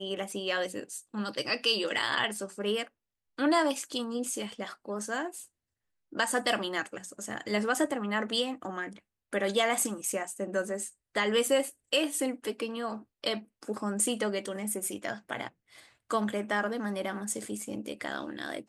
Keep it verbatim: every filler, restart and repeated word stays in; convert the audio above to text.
así a veces uno tenga que llorar, sufrir. Una vez que inicias las cosas, vas a terminarlas. O sea, las vas a terminar bien o mal, pero ya las iniciaste. Entonces, tal vez es, es el pequeño empujoncito que tú necesitas para concretar de manera más eficiente cada una de